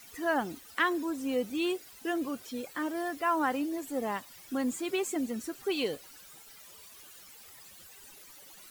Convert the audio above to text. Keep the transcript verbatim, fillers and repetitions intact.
थों, आं बुजियो दि रोंग'थि आरो गावारि नोजोरआ मोनसे बेसेनजोंसो फैयो।